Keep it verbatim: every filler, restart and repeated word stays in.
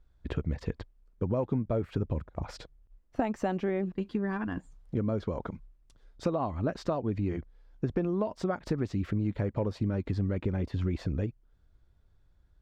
to admit it. But welcome both to the podcast. Thanks, Andrew. Thank you for having us. You're most welcome. So Lara, let's start with you. There's been lots of activity from U K policymakers and regulators recently.